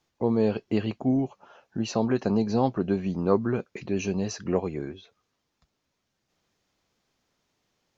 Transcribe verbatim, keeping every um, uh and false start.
Omer Héricourt lui semblait un exemple de vie noble et de jeunesse glorieuse.